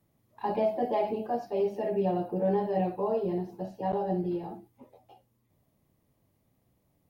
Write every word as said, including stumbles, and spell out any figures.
Aquesta tècnica es feia servir a la Corona d'Aragó i en especial a Gandia.